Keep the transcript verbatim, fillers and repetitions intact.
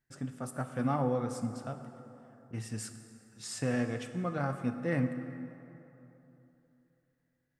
que ele faz café na hora, assim, sabe? Esses sério, é tipo uma garrafinha térmica.